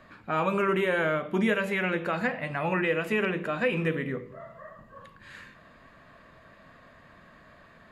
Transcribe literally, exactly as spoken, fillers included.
அவங்களுடைய புதிய ரசிகர்களுக்காக அவங்களுடைய ரசிகர்களுக்காக இந்த வீடியோ.